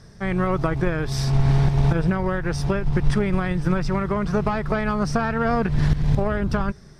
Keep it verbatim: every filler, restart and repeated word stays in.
Main road like this, there's nowhere to split between lanes unless you want to go into the bike lane on the side of the road or into